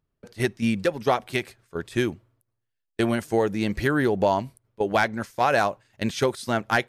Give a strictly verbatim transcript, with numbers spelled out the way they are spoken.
hit the double drop kick for two. They went for the Imperial Bomb, but Wagner fought out and chokeslammed Ike